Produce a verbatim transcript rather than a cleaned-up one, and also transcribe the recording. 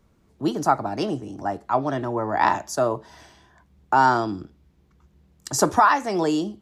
we can talk about anything. Like, I want to know where we're at. So, um, surprisingly,